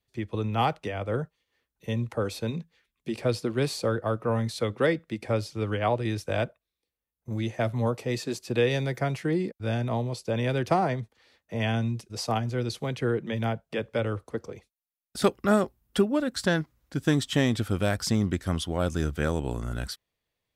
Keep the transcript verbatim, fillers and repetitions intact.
people to not gather in person because the risks are, are growing so great, because the reality is that we have more cases today in the country than almost any other time. And the signs are this winter, it may not get better quickly. So now, to what extent do things change if a vaccine becomes widely available in the next?